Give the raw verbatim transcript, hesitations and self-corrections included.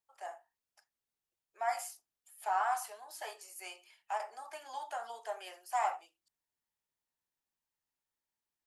mais fácil, eu não sei dizer. Ah, não tem luta, luta mesmo, sabe?